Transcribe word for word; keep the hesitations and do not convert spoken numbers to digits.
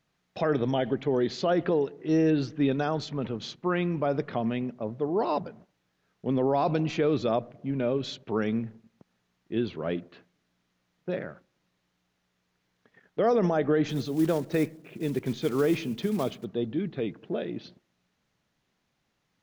Part of the migratory cycle is the announcement of spring by the coming of the robin. When the robin shows up, you know spring is right there. There are other migrations that we don't take into consideration too much, but they do take place.